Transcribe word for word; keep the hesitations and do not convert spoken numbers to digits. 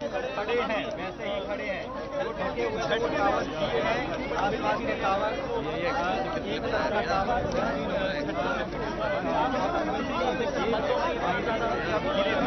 खड़े हैं वैसे ही खड़े हैं, वो ढके हुए टावर किए हैं, आसपास के टावर एक टावर